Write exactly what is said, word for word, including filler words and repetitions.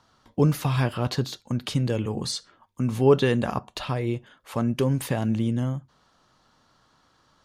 unverheiratet und kinderlos und wurde in der Abtei von Dunfermline